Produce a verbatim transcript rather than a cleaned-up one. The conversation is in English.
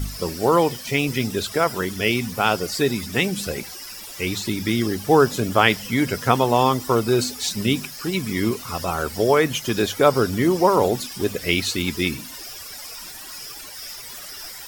the world-changing discovery made by the city's namesake. A C B Reports invites you to come along for this sneak preview of our voyage to discover new worlds with A C B.